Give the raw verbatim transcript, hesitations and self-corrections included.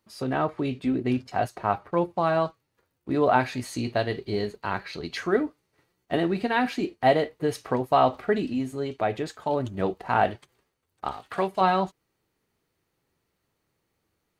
So now if we do the test path profile, we will actually see that it is actually true. And then we can actually edit this profile pretty easily by just calling notepad uh, profile.